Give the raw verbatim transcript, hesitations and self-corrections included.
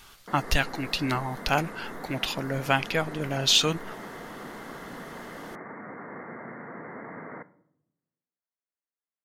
Intercontinental contre le vainqueur de la zone